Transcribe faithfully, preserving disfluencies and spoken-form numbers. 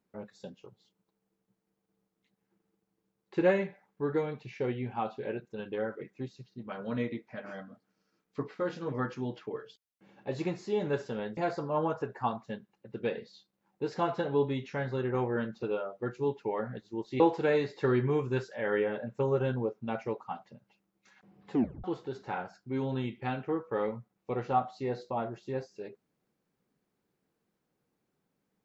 Essentials. Today we're going to show you how to edit the Nederif A three sixty by one eighty panorama for professional virtual tours. As you can see in this image, it has some unwanted content at the base. This content will be translated over into the virtual tour. As we'll see, the goal today is to remove this area and fill it in with natural content. To accomplish this task, we will need PanTour Pro, Photoshop C S five or C S six,